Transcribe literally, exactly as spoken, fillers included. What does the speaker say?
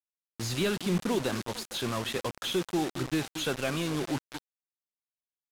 Z wielkim trudem powstrzymał się od krzyku, gdy w przedramieniu